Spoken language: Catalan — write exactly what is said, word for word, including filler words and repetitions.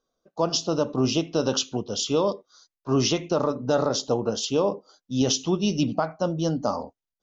Consta de projecte d'explotació, projecte de restauració i estudi d'impacte ambiental.